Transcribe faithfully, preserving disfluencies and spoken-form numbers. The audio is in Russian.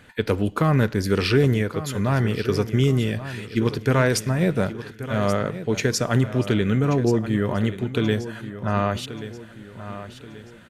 Это вулканы, это извержение, это цунами, это затмение. И вот опираясь на это, получается, они путали нумерологию, они путали